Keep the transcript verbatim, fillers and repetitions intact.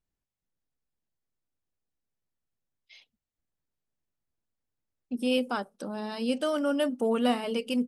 ये बात तो है, ये तो उन्होंने बोला है, लेकिन